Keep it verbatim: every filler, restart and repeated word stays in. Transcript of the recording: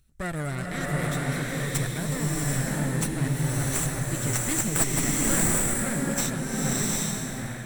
But around average, compared to other rural areas by the U S, because businesses